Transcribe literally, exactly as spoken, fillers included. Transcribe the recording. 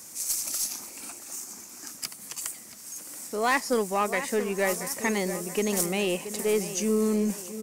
The last little vlog I showed you guys was kind of in the beginning of May. Today's June